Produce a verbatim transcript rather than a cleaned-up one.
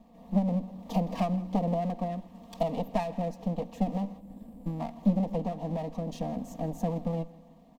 women can come get a mammogram, and if diagnosed can get treatment, uh, even if they don't have medical insurance. And so we believe